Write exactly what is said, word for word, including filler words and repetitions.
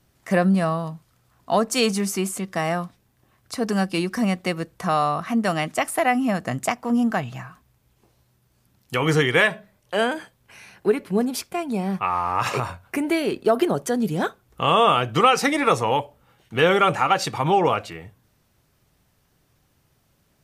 그럼요. 어찌 잊을 수 있을까요? 초등학교 육 학년 때부터 한동안 짝사랑해오던 짝꿍인걸요. 여기서 일해? 응. 우리 부모님 식당이야. 아. 근데 여긴 어쩐 일이야? 어, 누나 생일이라서 매형이랑 다 같이 밥 먹으러 왔지.